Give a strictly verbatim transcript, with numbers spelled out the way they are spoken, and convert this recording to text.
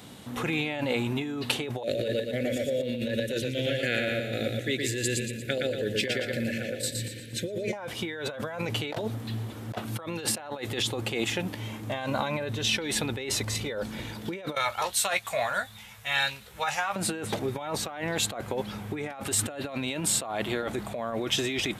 putting in a new cable outlet on a home that does not have a pre-existing outlet or jack in the house. So what we have here is I've ran the cable from the satellite dish location, and I'm going to just show you some of the basics here. We have an outside corner, and what happens is with vinyl siding or stucco, we have the stud on the inside here of the corner, which is usually